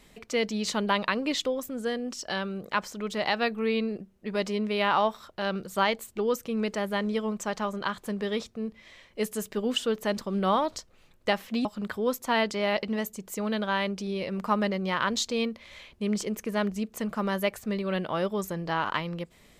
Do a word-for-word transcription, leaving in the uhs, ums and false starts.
die schon lang angestoßen sind. Ähm, absolute Evergreen, über den wir ja auch, ähm, seit es losging mit der Sanierung zweitausendachtzehn berichten, ist das Berufsschulzentrum Nord. Da fließt auch ein Großteil der Investitionen rein, die im kommenden Jahr anstehen, nämlich insgesamt siebzehn Komma sechs Millionen Euro sind da eingeplant.